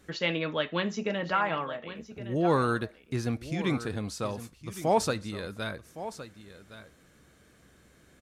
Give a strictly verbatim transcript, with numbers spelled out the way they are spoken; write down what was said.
understanding of like, when's he gonna die already? When's he gonna Ward die already? is imputing Ward to himself imputing the false idea that the false idea that